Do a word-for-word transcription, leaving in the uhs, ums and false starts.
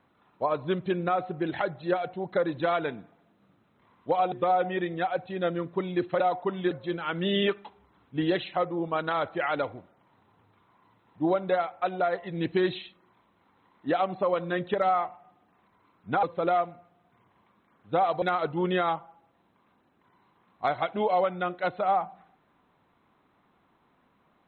وأذن في الناس بالحج يأتوك رجالا وعلى ضامر يأتين من كل فلا كل حج عميق ليشهدوا منافع لهم. duk wanda Allah ya innife shi ya amsa wannan kira na salam za a bana a duniya a haɗu a wannan ƙasa